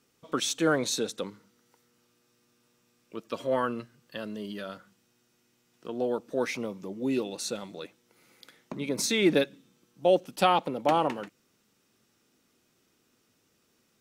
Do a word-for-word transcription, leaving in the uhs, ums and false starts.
upper steering system with the horn and the, uh, the lower portion of the wheel assembly. And you can see that both the top and the bottom are